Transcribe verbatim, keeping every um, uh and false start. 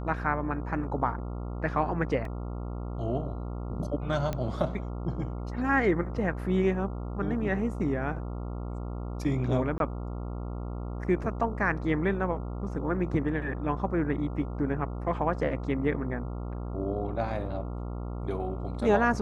ราคาประมาณพันกว่าบาทแต่เขาเอามาแจกโอ้คุ้มนะครับผมว่าใช่มันแจกฟรีครับมันไม่มีอะไรให้เสียจริงครับแล้วแบบคือถ้าต้องการเกมเล่นแล้วแบบรู้สึกว่าไม่มีเกมเล่นลองเข้าไปดูใน อี พิก ดูนะครับเพราะเขาก็แจกเกมเยอะเหมือนกันโอ้ได้เลยครับเดี๋ยวผมจะเนี่ยล่าสุด